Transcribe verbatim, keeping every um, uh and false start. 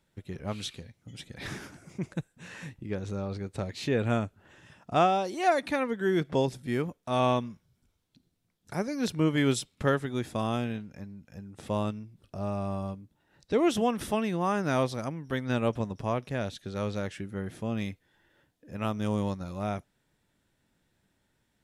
I'm just kidding. I'm just kidding. You guys thought I was going to talk shit, huh? Uh, yeah, I kind of agree with both of you. Um, I think this movie was perfectly fine and, and, and fun. Um, there was one funny line that I was like, I'm going to bring that up on the podcast because that was actually very funny, and I'm the only one that laughed.